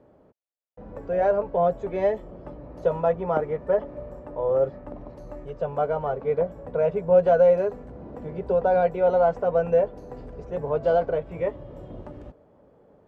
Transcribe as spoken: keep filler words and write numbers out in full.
तो यार हम पहुंच चुके हैं चंबा की मार्केट पे, और ये चंबा का मार्केट है। ट्रैफिक बहुत ज़्यादा है इधर, क्योंकि तोता घाटी वाला रास्ता बंद है, इसलिए बहुत ज़्यादा ट्रैफिक है।